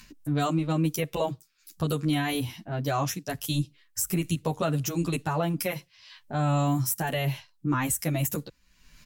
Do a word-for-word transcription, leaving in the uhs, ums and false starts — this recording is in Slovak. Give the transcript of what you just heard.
veľmi, veľmi teplo. Podobne aj ďalší taký skrytý poklad v džungli Palenke, staré majské mesto,